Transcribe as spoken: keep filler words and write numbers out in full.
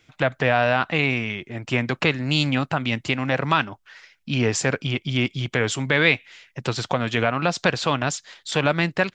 planteada, eh, entiendo que el niño también tiene un hermano. Y ese, y, y- y- pero es un bebé. Entonces, cuando llegaron las personas, solamente